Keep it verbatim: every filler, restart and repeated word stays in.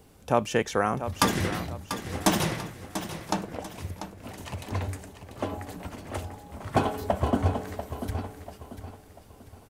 Tub shakes around. Tub shakes around. Tub shakes around.